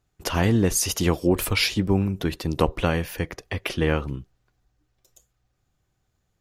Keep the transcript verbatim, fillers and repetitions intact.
Zum Teil lässt sich die Rotverschiebung durch den Dopplereffekt erklären.